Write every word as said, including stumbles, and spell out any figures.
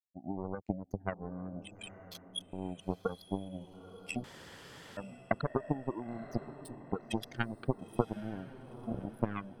we were lucky to have a stage with us doing um, a couple of things that we wanted to, but just kind of put the foot in there. We found